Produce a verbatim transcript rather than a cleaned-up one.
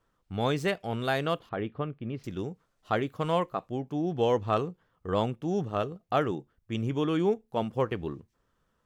মই যে অনলাইনত শাড়ীখন কিনিছিলোঁ শাড়ীখনৰ কাপোৰটোও বৰ ভাল ৰংটোও ভাল আৰু পিন্ধিবলৈও কমফৰ্টেবল